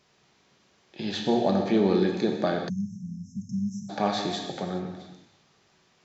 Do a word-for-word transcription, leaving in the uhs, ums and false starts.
His move on the field was likened by past his opponents.